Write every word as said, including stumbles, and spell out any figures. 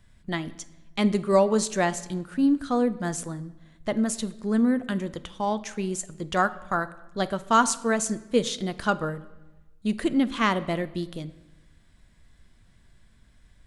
night, and the girl was dressed in cream-colored muslin that must have glimmered under the tall trees of the dark park like a phosphorescent fish in a cupboard. You couldn't have had a better beacon.